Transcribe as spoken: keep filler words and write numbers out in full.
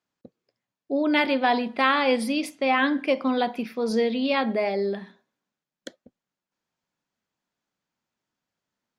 Una rivalità esiste anche con la tifoseria dell'.